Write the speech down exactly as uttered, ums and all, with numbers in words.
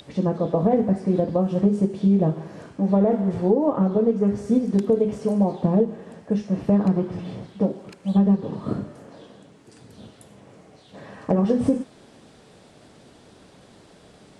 schéma corporel parce qu'il va devoir gérer ses pieds-là. Donc voilà à nouveau un bon exercice de connexion mentale que je peux faire avec lui. Donc, on va d'abord. Alors je ne sais pas.